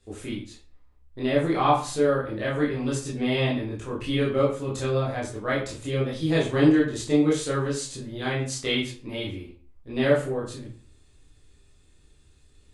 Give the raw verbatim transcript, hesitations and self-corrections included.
feet. And every officer and every enlisted man in the torpedo boat flotilla has the right to feel that he has rendered distinguished service to the United States Navy, and therefore to